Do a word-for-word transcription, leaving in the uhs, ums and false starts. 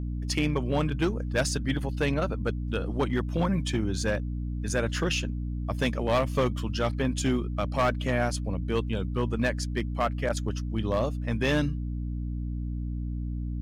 a team of one to do it. That's the beautiful thing of it. But uh, what you're pointing to is that is that attrition. I think a lot of folks will jump into a podcast, want to build, you know, build the next big podcast, which we love, and then